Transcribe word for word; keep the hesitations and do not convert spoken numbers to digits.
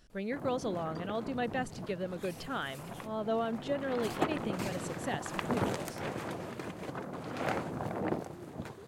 Bring your girls along, and I'll do my best to give them a good time, although I'm generally anything but a success with new girls.